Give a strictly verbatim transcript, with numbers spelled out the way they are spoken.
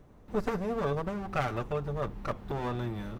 เพราะฉะนั้นที่บอกเขาได้โอกาสแล้วเขาจะแบบกลับตัวอะไรอย่างเงี้ย